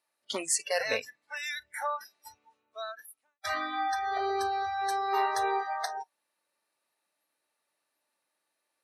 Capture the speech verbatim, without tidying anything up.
Quem se quer bem.